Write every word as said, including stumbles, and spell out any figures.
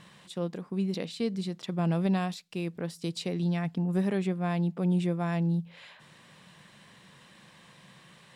začalo trochu víc řešit, že třeba novinářky prostě čelí nějakému vyhrožování, ponižování.